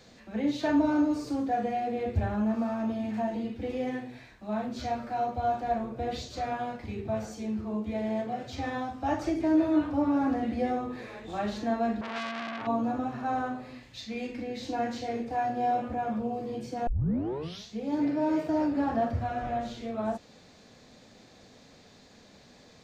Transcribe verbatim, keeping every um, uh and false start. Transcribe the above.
Vrishamanu Suta Devi Pranamami Hari Priya Vancha Kalpata Rupescha Kripa Sindhu Vyelacha Patitanam Pavanabhyo Vaishnavabhyo Namaha Shri Krishna Chaitanya Prabhu Nitya Shri Advaita Gadadhara Shiva